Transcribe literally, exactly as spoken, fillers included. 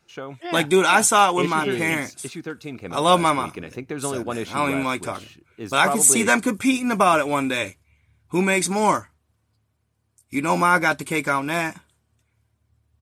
show. Yeah. Like, dude, I saw it with issue my parents. Issue thirteen came out. I love my mom. And I think there's only so one issue. I don't even left, like talking. But I can see them competing about it one day. Who makes more? You know, Ma got the cake on that.